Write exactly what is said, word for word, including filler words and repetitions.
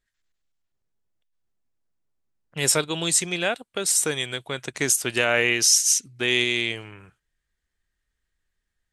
Es algo muy similar, pues teniendo en cuenta que esto ya es de,